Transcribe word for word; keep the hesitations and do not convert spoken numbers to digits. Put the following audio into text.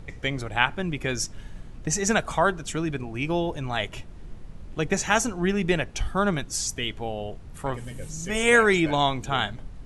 things would happen, because this isn't a card that's really been legal in like like this hasn't really been a tournament staple for a very long time.